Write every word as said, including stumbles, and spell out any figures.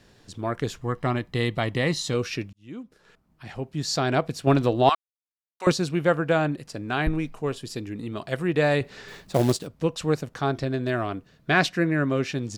As Marcus worked on it day by day, so should you. I hope you sign up. It's one of the longest courses we've ever done. It's a nine-week course. We send you an email every day. It's almost a book's worth of content in there on mastering your emotions,